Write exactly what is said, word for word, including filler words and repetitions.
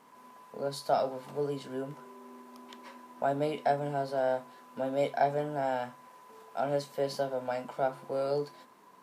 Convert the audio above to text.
we're gonna start with Willie's room. My mate Evan has a my mate Evan uh, on his first ever Minecraft world.